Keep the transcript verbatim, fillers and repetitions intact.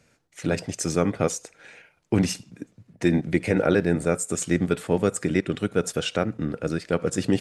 vielleicht nicht zusammenpasst. Und ich, den, wir kennen alle den Satz, das Leben wird vorwärts gelebt und rückwärts verstanden. Also ich glaube, als ich mich